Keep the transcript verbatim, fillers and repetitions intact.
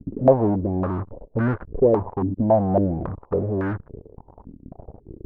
everybody, and this place is my man, said he.